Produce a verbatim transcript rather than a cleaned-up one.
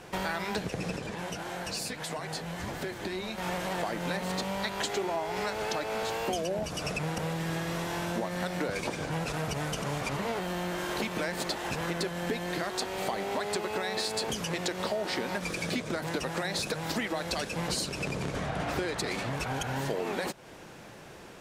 and six right, fifty, five left, extra long, tightens four, one hundred. Keep left, into big cut, five right of a crest, into caution, keep left of a crest, three right tightens, thirty, four left.